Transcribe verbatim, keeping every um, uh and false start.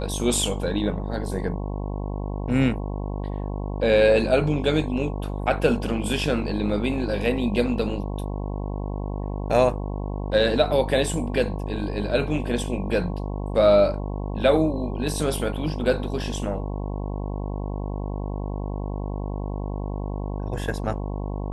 سويسرا تقريبا او حاجه زي كده. امم آه الالبوم جامد موت، حتى الترانزيشن اللي ما بين الاغاني جامده موت. اه آه لا هو كان اسمه بجد، ال- الالبوم كان اسمه بجد. فلو لسه ما سمعتوش بجد خش اسمعه. اخش اسمع.